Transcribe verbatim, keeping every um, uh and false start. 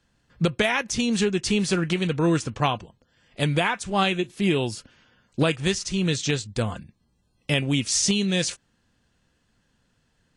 The bad teams are the teams that are giving the Brewers the problem. And that's why it feels like this team is just done. And we've seen this.